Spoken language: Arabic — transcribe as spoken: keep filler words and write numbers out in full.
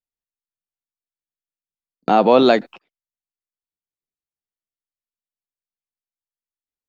انا بقول لك.